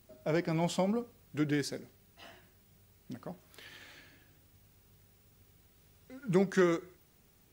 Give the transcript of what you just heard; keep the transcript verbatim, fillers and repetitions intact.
avec un ensemble de D S L. D'accord ? Donc, euh,